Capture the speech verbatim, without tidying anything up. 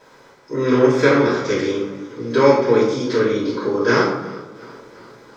Non fermatevi dopo i titoli di coda.